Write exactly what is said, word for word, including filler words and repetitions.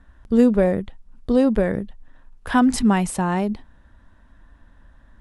Bluebird, bluebird, come to my side.